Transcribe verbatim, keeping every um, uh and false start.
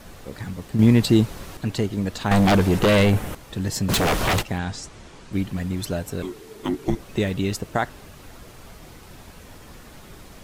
Ocampo community, and taking the time out of your day to listen to our podcast, read my newsletter. The idea is to practice